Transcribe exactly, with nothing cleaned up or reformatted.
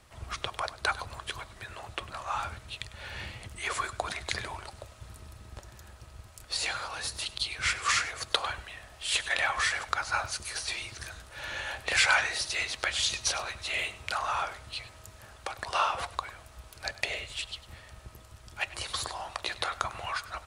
чтобы отдохнуть хоть минуту на лавке и выкурить люльку. Все холостяки, жившие в доме, щеголявшие в казанских свитках, лежали здесь почти целый день на лавке, под лавкою, на печке. Одним словом, где только можно